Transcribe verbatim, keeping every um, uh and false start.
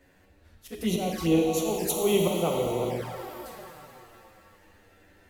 去地下街抽抽一分钟的。